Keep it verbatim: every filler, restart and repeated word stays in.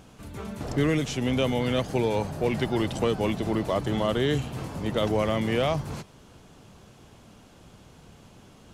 პირველ რიგში მინდა მოვინახულო პოლიტიკური თხოვე, პოლიტიკური პატიმარი ნიკა გვარამია.